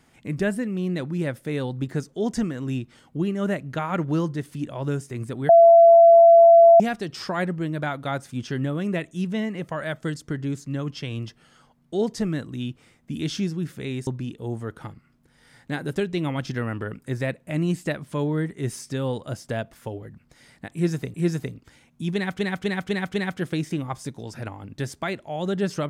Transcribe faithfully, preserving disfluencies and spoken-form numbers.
It doesn't mean that we have failed, because ultimately we know that God will defeat all those things that we're We have to try to bring about God's future, knowing that even if our efforts produce no change, ultimately the issues we face will be overcome. Now, the third thing I want you to remember is that any step forward is still a step forward. Now, here's the thing. Here's the thing. Even after and after and after and after and after facing obstacles head on, despite all the disruption